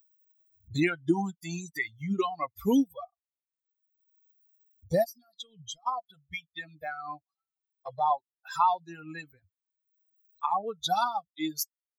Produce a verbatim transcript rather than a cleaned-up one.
they're doing things that you don't approve of. That's not your job to beat them down about how they're living. Our job is